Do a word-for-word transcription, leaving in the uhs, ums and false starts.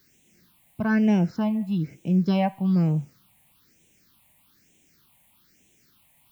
Prana, Sanjeev and Jayakumar.